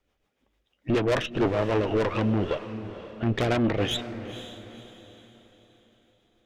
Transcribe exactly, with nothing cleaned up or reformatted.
Llavors trobava la gorga muda, encara amb res.